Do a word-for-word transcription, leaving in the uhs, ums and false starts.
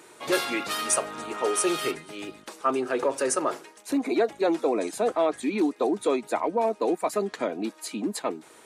一月二十二號星期二，下面係國際新聞。星期一，印度尼西亞主要島嶼爪哇島發生強烈淺層。